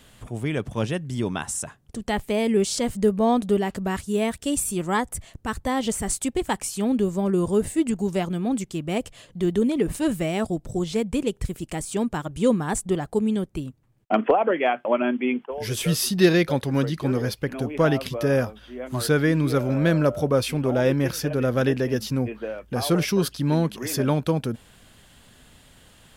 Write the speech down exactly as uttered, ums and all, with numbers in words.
prouver le projet de biomasse. Tout à fait. Le chef de bande de Lac-Barrière, Casey Ratt, partage sa stupéfaction devant le refus du gouvernement du Québec de donner le feu vert au projet d'électrification par biomasse de la communauté. Je suis sidéré quand on me dit qu'on ne respecte pas les critères. Vous savez, nous avons même l'approbation de la M R C de la vallée de la Gatineau. La seule chose qui manque, c'est l'entente.